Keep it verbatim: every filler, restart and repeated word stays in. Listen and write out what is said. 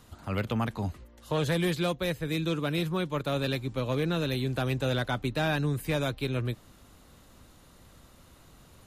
Alberto Marco. José Luis López, edil de Urbanismo y portavoz del equipo de gobierno del Ayuntamiento de la capital, ha anunciado aquí en los micrófonos